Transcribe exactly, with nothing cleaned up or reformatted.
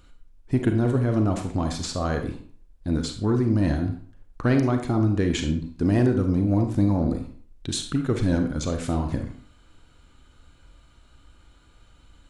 He could never have enough of my society, and this worthy man, praying my commendation, demanded of me one thing only, to speak of him as I found him.